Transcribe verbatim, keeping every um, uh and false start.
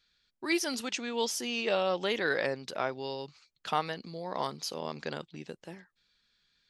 Reasons which we will see, uh, later, and I will comment more on, so I'm gonna leave it there.